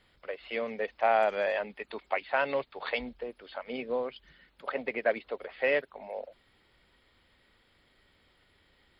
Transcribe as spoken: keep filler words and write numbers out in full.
presión de estar ante tus paisanos, tu gente, tus amigos, tu gente que te ha visto crecer, como...